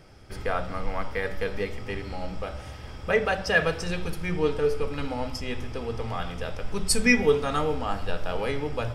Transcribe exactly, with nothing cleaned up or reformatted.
उसके आत्मा को वहाँ कैद कर दिया कि तेरी मॉम का, भाई बच्चा है, बच्चे से कुछ भी बोलता है, उसको अपने मॉम चाहिए थी तो वो तो मान ही जाता, कुछ भी बोलता ना वो मान जाता है, वही वो बच्चा